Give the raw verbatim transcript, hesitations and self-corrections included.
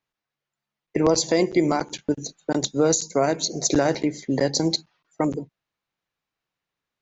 It was faintly marked with transverse stripes and slightly flattened from the.